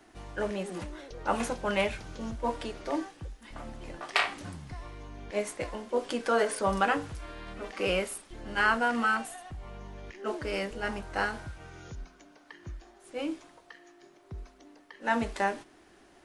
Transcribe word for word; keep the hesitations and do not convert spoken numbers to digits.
lo mismo. Vamos a poner un poquito, este, un poquito de sombra, lo que es nada más, lo que es la mitad, ¿sí? La mitad